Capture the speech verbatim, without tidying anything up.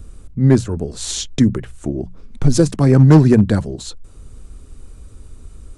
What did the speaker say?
Miserable, stupid fool, possessed by a million devils.